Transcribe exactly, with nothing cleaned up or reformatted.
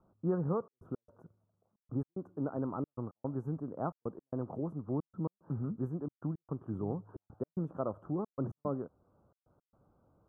Ihr hört es vielleicht. Wir sind in einem anderen Raum. Wir sind in Erfurt, in einem großen Wohnzimmer. Mhm. Wir sind im Studio von Clouseau. Der ist nämlich gerade auf Tour und ist mal